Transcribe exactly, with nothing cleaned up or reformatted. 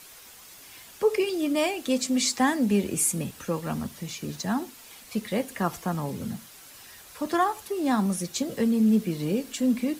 Bugün yine geçmişten bir ismi programa taşıyacağım. Fikret Kaftanoğlu'nu. Fotoğraf dünyamız için önemli biri, çünkü